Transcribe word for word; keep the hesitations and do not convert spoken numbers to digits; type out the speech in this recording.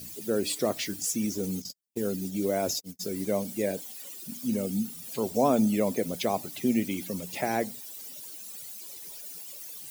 very structured seasons here in the U S, and so you don't get, you know, for one, you don't get much opportunity from a tag